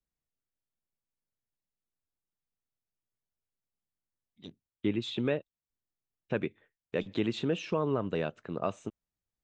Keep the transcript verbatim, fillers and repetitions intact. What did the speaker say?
Gelişime tabii ya gelişime şu anlamda yatkın. Aslında